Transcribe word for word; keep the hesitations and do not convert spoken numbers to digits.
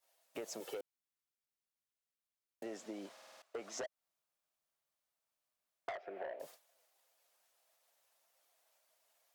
get some cake. It is the exact involved.